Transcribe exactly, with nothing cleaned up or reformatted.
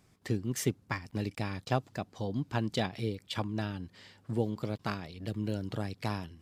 ถึง สิบแปดนาฬิกาครับกับผมพันจ่าเอกชำนาญวงกระต่ายดำเนินรายการ